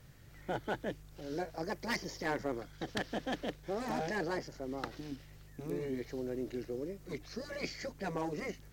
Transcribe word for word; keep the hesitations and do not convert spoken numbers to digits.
I got license down from her. Oh, I got license from her. Mm. Mm. It's truly shook the Moses.